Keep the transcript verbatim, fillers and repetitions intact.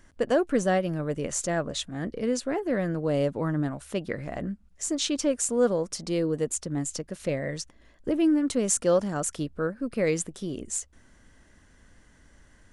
But though presiding over the establishment, it is rather in the way of ornamental figurehead, since she takes little to do with its domestic affairs, leaving them to a skilled housekeeper who carries the keys.